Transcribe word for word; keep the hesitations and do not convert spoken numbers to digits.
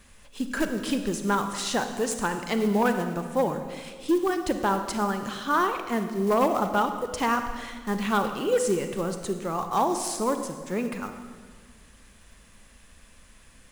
He couldn't keep his mouth shut this time any more than before. He went about telling high and low about the tap and how easy it was to draw all sorts of drink out.